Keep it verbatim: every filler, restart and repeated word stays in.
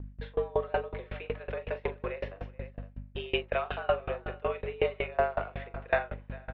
es un órgano que filtra todas estas impurezas y trabaja durante todo el día, llega a filtrar